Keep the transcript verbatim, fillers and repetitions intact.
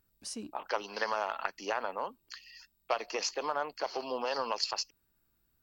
sí. el que vindrem a, a Tiana, no? Perquè estem anant cap a un moment on els festivals